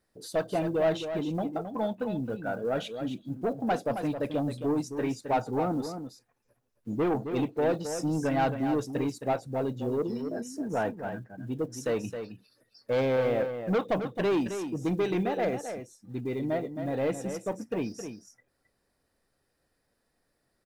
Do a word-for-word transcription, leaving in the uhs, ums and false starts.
Só que ainda eu acho que ele não tá pronto ainda, cara. Eu acho que um pouco mais pra frente, daqui a uns dois, três, quatro anos, entendeu? Ele pode sim ganhar duas, três, quatro bolas de ouro e assim vai, cara. Vida que segue. É, meu top três, o Dembélé merece. O Dembélé merece esse top três.